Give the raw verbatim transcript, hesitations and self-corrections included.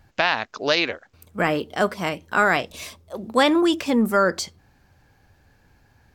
back later. Right. Okay. All right. When we convert